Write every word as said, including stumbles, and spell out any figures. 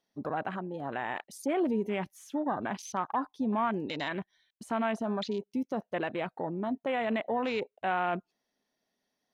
tulee tähän mieleen selviytyjät Suomessa. Aki Manninen sanoi semmoisia tytötteleviä kommentteja, ja ne oli äh,